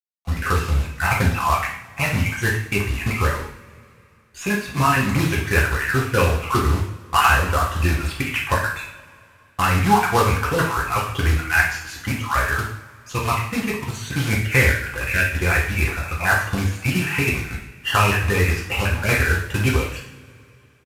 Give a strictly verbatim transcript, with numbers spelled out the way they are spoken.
One person often talk and exit a intro. Since my music generator fell through, I got to do the speech part. I knew I wasn't clever enough to be the Max speechwriter, so I think it was Susan Kerr that had the idea of asking Steve Hayden, Child Day's Ellen Beggar, to do it.